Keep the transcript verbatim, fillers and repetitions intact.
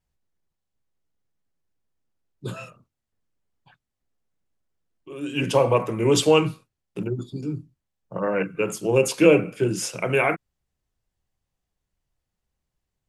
You're talking about the newest one, the newest season. All right, that's well, that's good because I mean, I